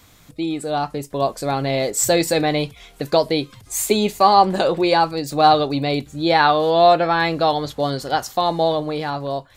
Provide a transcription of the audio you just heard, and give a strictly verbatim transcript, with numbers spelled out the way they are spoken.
These are lapis blocks around here. So, so many. They've got the seed farm that we have as well that we made. Yeah, a lot of iron golem spawners. So let's farm more than we have. Well,